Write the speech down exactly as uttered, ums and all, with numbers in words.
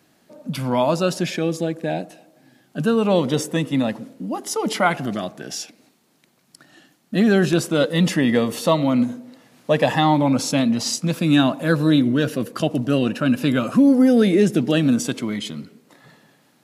draws us to shows like that? I did a little just thinking, like, what's so attractive about this? Maybe there's just the intrigue of someone like a hound on a scent, just sniffing out every whiff of culpability, trying to figure out who really is to blame in the situation.